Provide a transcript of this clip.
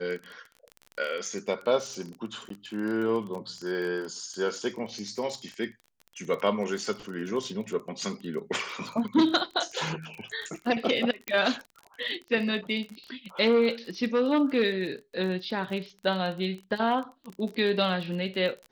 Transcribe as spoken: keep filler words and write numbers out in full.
euh, ces tapas, c'est beaucoup de friture, donc c'est c'est assez consistant, ce qui fait que tu vas pas manger ça tous les jours, sinon tu vas prendre cinq kilos. Ok, d'accord. C'est noté. Et supposons que euh, tu arrives dans la ville tard ou que dans la journée, tu es